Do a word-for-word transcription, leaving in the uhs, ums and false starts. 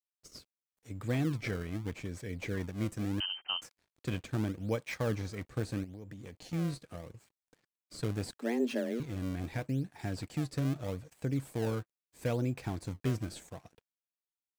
a grand jury, which is a jury that meets in the United States to determine what charges a person will be accused of. So this grand jury in Manhattan has accused him of thirty-four felony counts of business fraud.